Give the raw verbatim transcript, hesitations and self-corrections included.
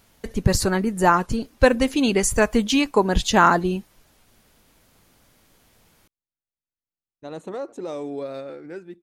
personalizzati per definire strategie commerciali. انا سمعت لو ناس